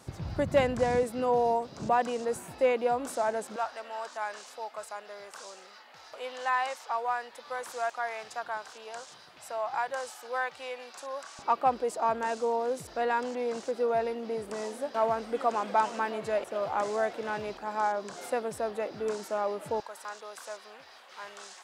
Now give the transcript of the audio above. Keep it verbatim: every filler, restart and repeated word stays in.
pretend there is nobody in the stadium, so I just block them out and focus on the race only. In life, I want to pursue a career in track and field, so I just working to accomplish all my goals. Well, I'm doing pretty well in business. I want to become a bank manager, so I'm working on it. I have seven subjects doing, so I will focus on those seven. And